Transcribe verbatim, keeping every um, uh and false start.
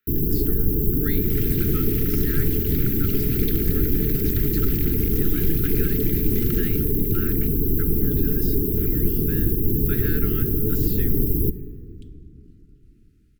at the store were great. I found the exact thing I was looking for. This one's called Dylan. I got it in midnight black. I wore it to this formal event. I had on a suit.